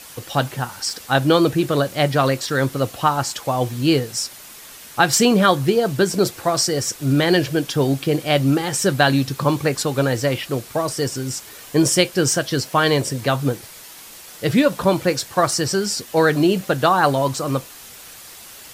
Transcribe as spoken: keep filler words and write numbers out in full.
the podcast. I've known the people at Agile X R M for the past twelve years. I've seen how their business process management tool can add massive value to complex organizational processes in sectors such as finance and government. If you have complex processes or a need for dialogues on the